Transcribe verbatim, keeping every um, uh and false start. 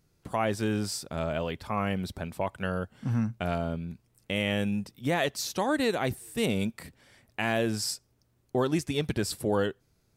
prizes, uh, L A Times, Penn Faulkner. Mm-hmm. Um, and yeah, it started, I think, as, or at least the impetus for it